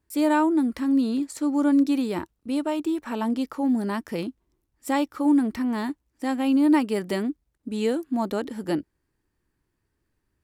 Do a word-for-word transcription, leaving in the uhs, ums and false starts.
जेराव नोंथांनि सुबुरुनगिरिया बेबायदि फालांगिखौ मोनाखै, जायखौ नोंथाङा जागायनो नागिरदों, बियो मदद होगोन।